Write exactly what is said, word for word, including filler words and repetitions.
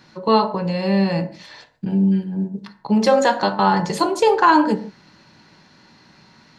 불구하고는 음, 공정 작가가 이제 섬진강